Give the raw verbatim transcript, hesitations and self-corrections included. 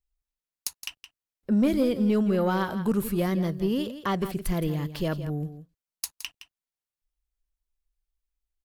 Mary nĩ ũmwe wa ngurubu ya nathi a thibitarĩ ya Kiambu.